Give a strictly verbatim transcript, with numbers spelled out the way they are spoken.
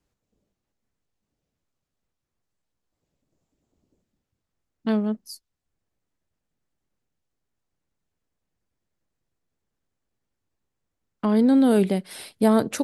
Evet. Aynen öyle. Ya çok